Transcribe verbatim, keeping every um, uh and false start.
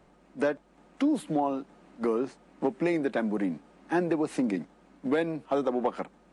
that two small girls were playing the tambourine and they were singing when Hazrat Abu Bakr